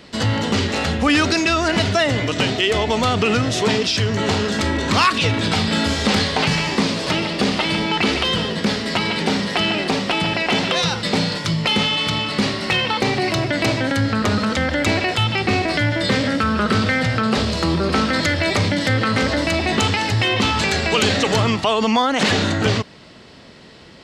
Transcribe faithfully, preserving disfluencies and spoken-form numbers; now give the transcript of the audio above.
Well, you can do anything but lay over my blue suede shoes. Rock it! For the money.